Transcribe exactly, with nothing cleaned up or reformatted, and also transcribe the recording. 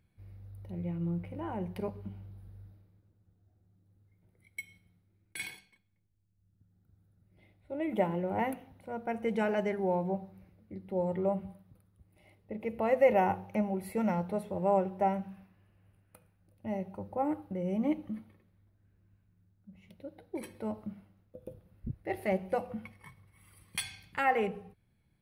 Tagliamo anche l'altro. Solo il giallo, eh? Solo la parte gialla dell'uovo, il tuorlo, perché poi verrà emulsionato a sua volta. Ecco qua, bene, è uscito tutto, perfetto. Ale.